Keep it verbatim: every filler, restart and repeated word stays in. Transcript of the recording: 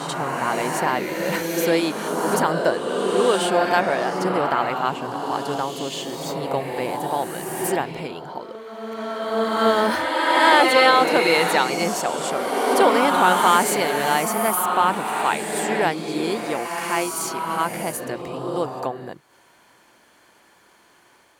场打雷下雨，所以我不想等。如果说待会儿真的有打雷发生的话，就当做是天公杯，再帮我们自然配音好了。嗯，那今天要特别讲一件小事儿，就我那天突然发现，原来现在 Spotify 居然也有开启 Podcast 的评论功能。